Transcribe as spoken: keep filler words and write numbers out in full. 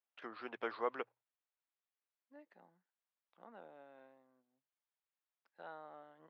que le jeu n'est pas jouable. D'accord. On a un